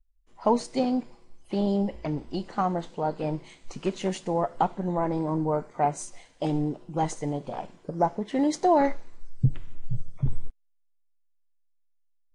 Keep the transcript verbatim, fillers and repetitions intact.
hosting, theme, and e-commerce plugin to get your store up and running on WordPress in less than a day. Good luck with your new store.